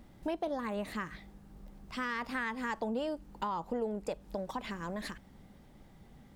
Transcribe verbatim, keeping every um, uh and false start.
ไม่เป็นไรค่ะทาทาทาตรงที่คุณลุงเจ็บตรงข้อเท้านะคะ